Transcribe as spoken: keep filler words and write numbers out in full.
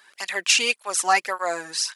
and her cheek was like a rose.